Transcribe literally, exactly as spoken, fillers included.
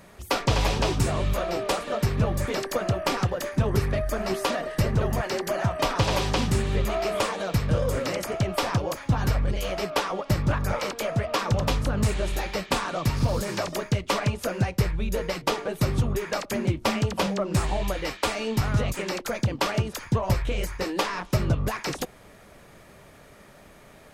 No love for no buster, no fear for no coward, no respect for no slut, and no money without power. We leave the niggas hotter, uh, nasty and sour. Pile up in the Eddie Bauer and block her in every hour. Some niggas like that powder, holding up with that drain. Some like that reader, that dope, and some shoot it up in their veins. From the home of that fame, jacking and cracking brains, broadcasting live from the block.